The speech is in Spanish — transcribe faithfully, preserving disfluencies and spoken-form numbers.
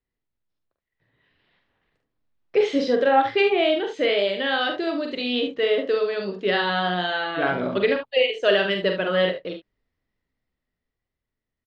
Qué sé yo, trabajé, no sé, no, estuve muy triste, estuve muy angustiada, porque Claro. no fue solamente perder el